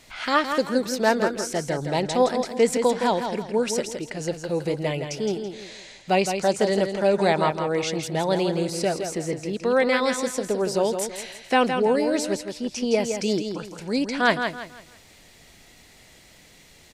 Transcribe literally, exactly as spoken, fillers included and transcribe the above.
Half the group's members said their mental and physical health had worsened because of COVID nineteen. Vice President of Program Operations Melanie Musso says a deeper analysis of the results found warriors with P T S D were three times